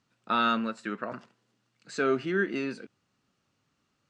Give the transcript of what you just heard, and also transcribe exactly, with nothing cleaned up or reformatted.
Um, let's do a problem. So here is